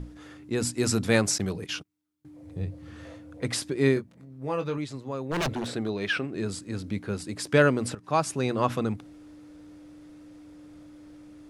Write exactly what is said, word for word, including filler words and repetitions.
is, is advanced simulation. Okay? Exp- uh, one of the reasons why I want to do simulation is, is because experiments are costly and often imp-